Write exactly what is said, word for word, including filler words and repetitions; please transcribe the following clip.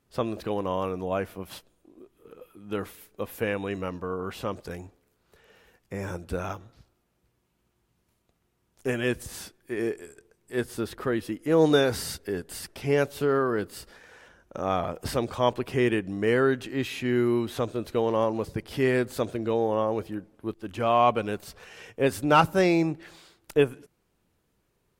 something's going on in the life of their a family member or something, and um, and it's it, it's this crazy illness, it's cancer, it's uh, some complicated marriage issue, something's going on with the kids, something going on with your with the job, and it's it's nothing. If